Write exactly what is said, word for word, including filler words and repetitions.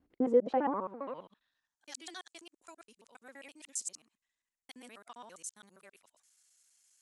Yeah, do not get me for people are very interesting. And they were always very grateful.